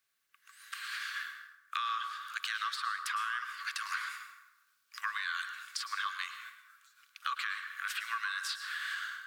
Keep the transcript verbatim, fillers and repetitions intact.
Uh, again, I'm sorry, time? I don't know. Where are we at? Someone help me. Okay, in a few more minutes.